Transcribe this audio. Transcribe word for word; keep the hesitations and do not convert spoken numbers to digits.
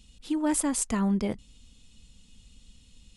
He was astounded.